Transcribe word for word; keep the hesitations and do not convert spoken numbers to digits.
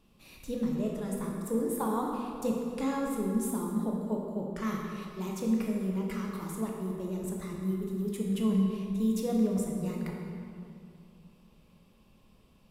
ที่หมายเลขโทรศัพท์ศูนย์ สอง เจ็ด เก้า ศูนย์ สอง หก หก หกค่ะและเช่นเคยนะคะขอสวัสดีไปยังสถานีวิทยุชุมชนที่เชื่อมโยงสัญญาณกับ